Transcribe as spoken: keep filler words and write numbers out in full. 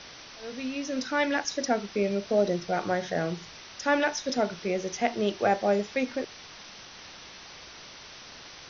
I will be using time-lapse photography and recording throughout my films. Time-lapse photography is a technique whereby the frequent